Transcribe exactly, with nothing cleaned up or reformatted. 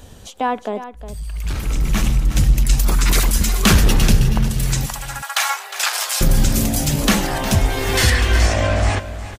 start कर